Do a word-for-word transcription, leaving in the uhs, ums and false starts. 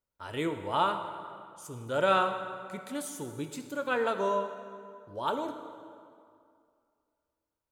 आरे व्वा! सुंदरा, कितलें सोबीत चित्र काडलां गो. वालोर